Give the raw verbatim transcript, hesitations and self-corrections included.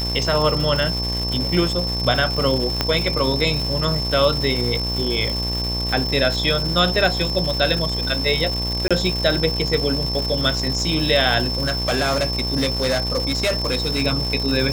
esas hormonas incluso van a provocar, pueden que provoquen unos estados de eh, alteración, no alteración como tal emocional de ella, pero sí tal vez que se vuelva un poco más sensible a algunas palabras que tú le puedas propiciar. Por eso digamos que tú debes